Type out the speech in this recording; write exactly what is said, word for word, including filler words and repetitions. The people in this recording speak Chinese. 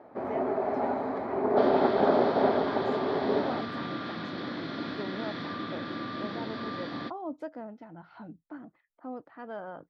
有没有长辈，人家都会觉得哦，这个人讲的很棒，他他的